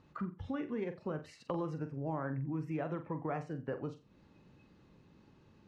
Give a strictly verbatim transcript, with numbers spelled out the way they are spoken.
completely eclipsed Elizabeth Warren, who was the other progressive that was